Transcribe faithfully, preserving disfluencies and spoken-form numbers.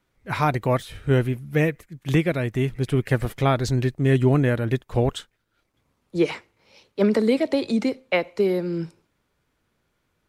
har det godt, hører vi. Hvad ligger der i det, hvis du kan forklare det sådan lidt mere jordnært og lidt kort? Ja, jamen der ligger det i det, at øh,